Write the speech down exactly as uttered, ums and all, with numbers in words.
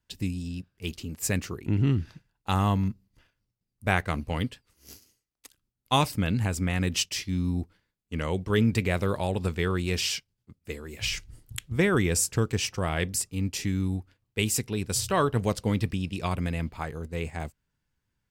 to the eighteenth century. Mm-hmm. Um, back on point, Othman has managed to, you know, bring together all of the various, various, various Turkish tribes into basically the start of what's going to be the Ottoman Empire. They have